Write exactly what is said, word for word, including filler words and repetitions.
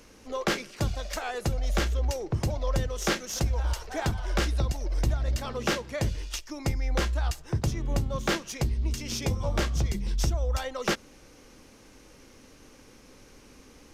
の生き方変えずに進む己の印を深く刻む誰かの表現聞く耳も立つ自分の数値に自信を持ち将来の